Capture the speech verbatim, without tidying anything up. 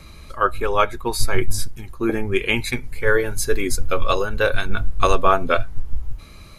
Archaeological sites, including the ancient Carian cities of Alinda and Alabanda.